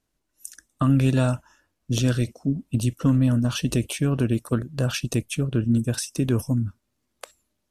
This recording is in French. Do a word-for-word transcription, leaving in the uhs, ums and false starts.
Angela Gerécou est diplômée en architecture de l'école d'architecture de l'université de Rome.